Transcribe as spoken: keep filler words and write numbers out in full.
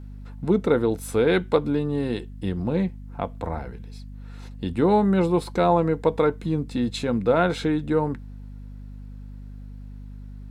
вытравил цепь подлиннее, и мы отправились. Идем между скалами по тропинке, и чем дальше идем,